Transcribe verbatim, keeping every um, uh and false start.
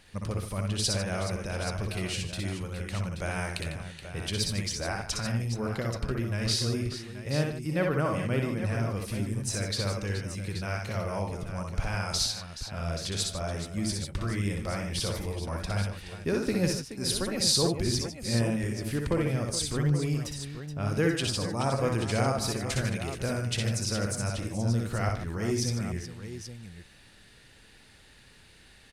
to put a fungicide out at that application too when they're coming back, and it just makes that timing work out pretty nicely. And you never know, you might even have a few insects out there that you could knock out all with one pass uh, just by using a pre and buying yourself a little more time. The other thing is the spring is so busy, and if you're putting out spring wheat, uh, there are just a lot of other jobs that you're trying to get done. Chances are it's not the only crop you're raising. You're